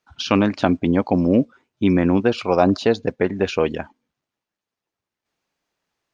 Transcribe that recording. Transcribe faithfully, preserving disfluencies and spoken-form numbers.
Són el xampinyó comú i menudes rodanxes de pell de soia.